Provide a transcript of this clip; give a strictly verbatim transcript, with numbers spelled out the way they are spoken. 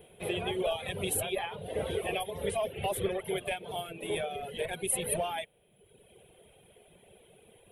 the new uh, N B C app, and uh, we've also been working with them on the, uh, the N B C Fly.